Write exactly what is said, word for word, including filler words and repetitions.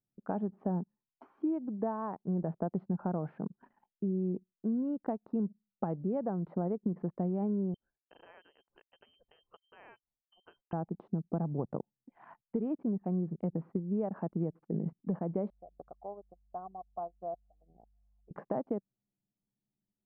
кажется всегда недостаточно хорошим. И никаким победам человек не в состоянии достаточно поработал. Третий механизм — это сверхответственность, доходящая до какого-то самопожертвования. И, кстати,